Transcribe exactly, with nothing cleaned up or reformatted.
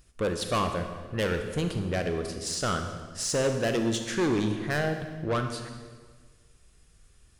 But his father, never thinking that it was his son, said that it was true he had once